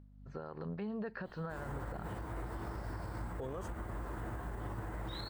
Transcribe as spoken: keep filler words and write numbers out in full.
alın. Benim de katın aranızda. Onur.